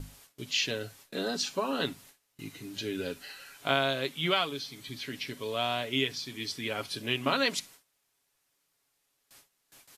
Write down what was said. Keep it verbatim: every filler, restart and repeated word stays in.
which uh, yeah, that's fine. You can do that. Uh, you are listening to three R R R. Yes, it is the afternoon. My name's